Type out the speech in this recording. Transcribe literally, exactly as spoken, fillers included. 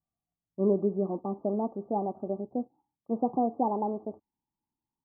Nous ne désirons pas seulement toucher à notre vérité, nous cherchons aussi à la manifester.